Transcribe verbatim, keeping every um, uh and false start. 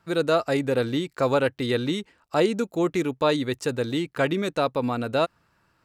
ಸಾವಿರದ ಐದರಲ್ಲಿ ಕವರಟ್ಟಿಯಲ್ಲಿ ಐದು ಕೋಟಿ ರೂಪಾಯಿ ವೆಚ್ಚದಲ್ಲಿ ಕಡಿಮೆ ತಾಪಮಾನದ